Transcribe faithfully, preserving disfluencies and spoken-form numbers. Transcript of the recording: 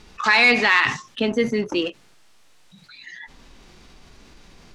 Requires that consistency.